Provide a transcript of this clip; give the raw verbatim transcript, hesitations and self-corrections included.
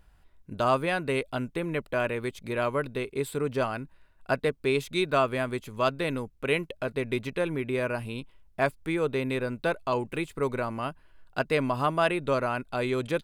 ਦਾਅਵਿਆਂ ਦੇ ਅੰਤਿਮ ਨਿਪਟਾਰੇ ਵਿੱਚ ਗਿਰਾਵਟ ਦੇ ਇਸ ਰੁਝਾਨ ਅਤੇ ਪੇਸ਼ਗੀ ਦਾਅਵਿਆਂ ਵਿੱਚ ਵਾਧੇ ਨੂੰ ਪ੍ਰਿੰਟ ਅਤੇ ਡਿਜੀਟਲ ਮੀਡੀਆ ਰਾਹੀਂ ਐੱਫ ਪੀ ਓ ਦੇ ਨਿਰੰਤਰ ਆਉਟਰੀਚ ਪ੍ਰੋਗਰਾਮਾਂ ਅਤੇ ਮਹਾਮਾਰੀ ਦੌਰਾਨ ਆਯੋਜਤ